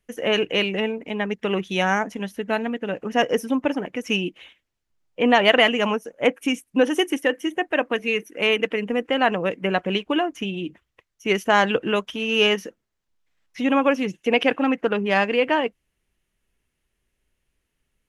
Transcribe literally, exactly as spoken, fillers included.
Pues él, él, él en la mitología, si no estoy mal en la mitología, o sea, eso es un personaje que sí, en la vida real, digamos, existe, no sé si existe o existe, pero pues sí, es, eh, independientemente de la, nove- de la película, sí, sí está, Lo- Loki es, si yo no me acuerdo si tiene que ver con la mitología griega, de